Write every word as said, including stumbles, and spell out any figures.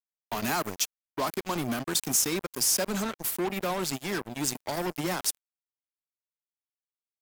On average, Rocket Money members can save up to seven hundred forty dollars a year when using all of the apps